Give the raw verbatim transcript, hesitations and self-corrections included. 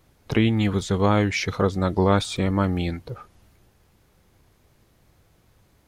Три не вызывающих разногласия моментов.